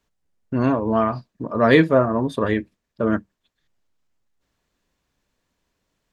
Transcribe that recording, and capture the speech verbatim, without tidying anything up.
آه، رهيب فعلا، راموس رهيب. تمام.